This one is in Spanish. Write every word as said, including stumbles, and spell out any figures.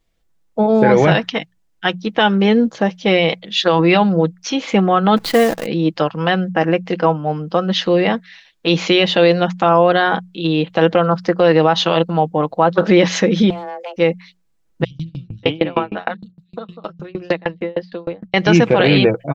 Uh, Pero bueno, ¿sabes qué? Aquí también, ¿sabes que llovió muchísimo anoche y tormenta eléctrica, un montón de lluvia y sigue lloviendo hasta ahora y está el pronóstico de que va a llover como por cuatro días seguidos, así que me, me quiero sí, matar. Horrible cantidad de lluvia. sí, Entonces por ahí, terrible.